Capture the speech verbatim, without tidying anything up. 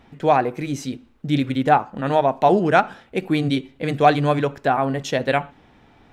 eventuale crisi di liquidità, una nuova paura e quindi eventuali nuovi lockdown, eccetera.